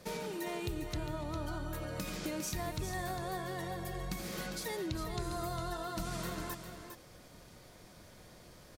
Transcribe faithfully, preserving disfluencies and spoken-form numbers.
回头留下的承诺。